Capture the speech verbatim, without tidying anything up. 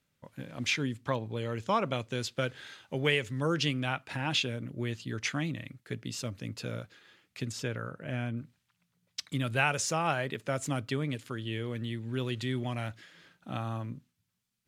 I'm sure you've probably already thought about this, but a way of merging that passion with your training could be something to consider. And, you know, that aside, if that's not doing it for you and you really do want to, um,